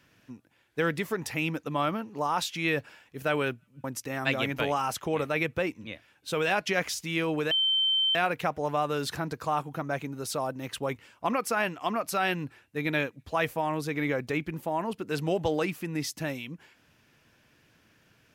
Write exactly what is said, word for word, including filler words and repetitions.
They're a different team at the moment. Last year, if they were points down they going into beat. the last quarter, yeah. they get beaten. Yeah. So without Jack Steele, without Without a couple of others, Hunter Clark will come back into the side next week. I'm not saying I'm not saying they're going to play finals, they're going to go deep in finals, but there's more belief in this team